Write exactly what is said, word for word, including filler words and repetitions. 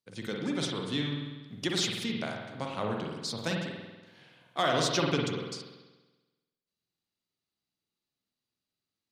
If you could leave us a review and give us your feedback about how we're doing. So thank you. All right, let's jump into it.